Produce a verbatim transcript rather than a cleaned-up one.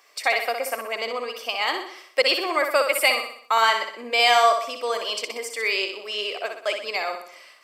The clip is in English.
try to focus on women when we can, but even when we're focusing on male people in ancient history, we, like, you know,